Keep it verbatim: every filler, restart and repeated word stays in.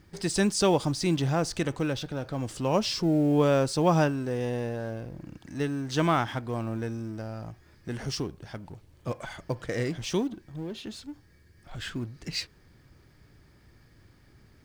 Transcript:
خمسين سنت سوى خمسين جهاز كده كلها شكلها كاموفلاج وسواها للجماعة حقونه لل للحشود حقه. اوكي حشود هو ايش اسمه؟ حشود ايش